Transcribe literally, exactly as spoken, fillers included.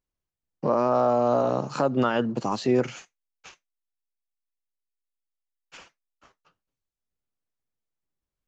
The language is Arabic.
وخدنا علبة عصير.